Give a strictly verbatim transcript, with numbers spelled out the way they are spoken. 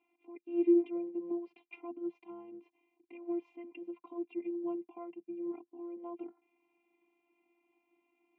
For even during the most troublous times, there were centers of culture in one part of Europe or another.